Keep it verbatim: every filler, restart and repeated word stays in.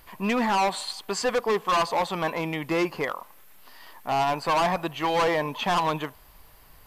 New house, specifically for us, also meant a new daycare. Uh, and so I had the joy and challenge of